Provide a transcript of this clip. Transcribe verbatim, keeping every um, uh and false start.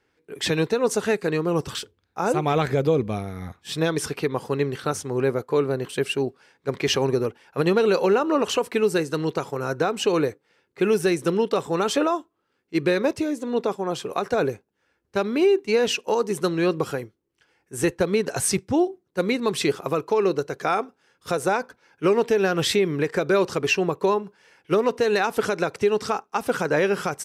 כשאני נותן לו לשחק, אני אומר לו, שם מהלך גדול ב... שני המשחקים האחרונים נכנס מעולה והכל, ואני חושב שהוא גם כשרון גדול. אבל אני אומר, לעולם לא לחשוב כאילו זה ההזדמנות האחרונה. האדם שעולה, כאילו זה ההזדמנות האחרונה שלו, היא באמת היא ההזדמנות האחרונה שלו. אל תעלה. תמיד יש עוד הזדמנויות בחיים. זה תמיד, הסיפור תמיד ממשיך, אבל כל עוד אתה קם, חזק, לא נותן לאנשים לקבע אותך בשום מקום, לא נותן לאף אחד להקטין אותך, אף אחד, הערך